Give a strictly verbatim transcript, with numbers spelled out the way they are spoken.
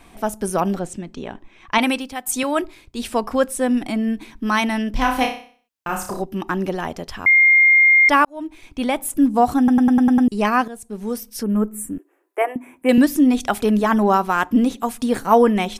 was Besonderes mit dir. Eine Meditation, die ich vor kurzem in meinen Perfekt-Gruppen angeleitet habe. Darum, die letzten Wochen des Jahres bewusst zu nutzen. Denn wir müssen nicht auf den Januar warten, nicht auf die Rauhnächte.